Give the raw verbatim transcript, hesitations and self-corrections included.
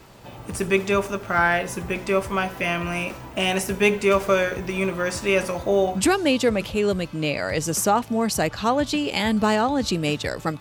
It's a big deal for the Pride, it's a big deal for my family, and it's a big deal for the university as a whole. Drum major Michaela McNair is a sophomore psychology and biology major from